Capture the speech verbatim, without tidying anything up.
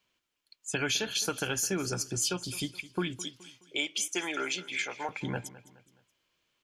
Ses recherches s'intéressaient aux aspects scientifiques, politiques et épistémologiques du changement climatique.